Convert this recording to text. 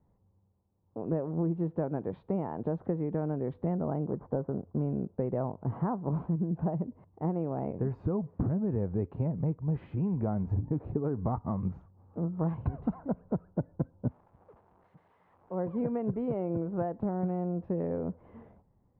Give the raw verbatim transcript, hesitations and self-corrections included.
that we just don't understand. Just because you don't understand a language doesn't mean they don't have one. But anyway. They're so primitive, they can't make machine guns and nuclear bombs. Right. Or human beings that turn into